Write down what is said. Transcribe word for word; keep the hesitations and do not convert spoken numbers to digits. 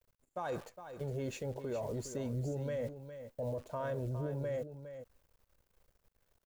Fight in Haitian Creole. You say gourmet. One more time, gourmet.